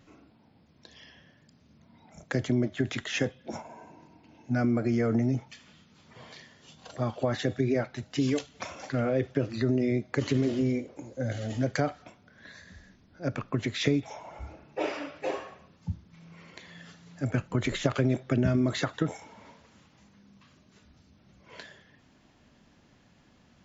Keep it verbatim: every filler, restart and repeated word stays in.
Katimachutikshak nammariyaunigi paaqquasapigiartittiyoq ta ipperluni katimagi nataq apeqqutiksait apeqqutiksaqangippanaammaksartut